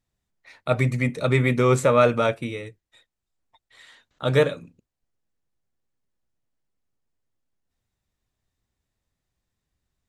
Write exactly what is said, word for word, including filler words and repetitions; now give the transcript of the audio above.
अभी भी अभी भी दो सवाल बाकी है। अगर